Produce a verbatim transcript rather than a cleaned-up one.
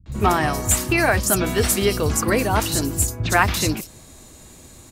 miles. Here are some of this vehicle's great options: traction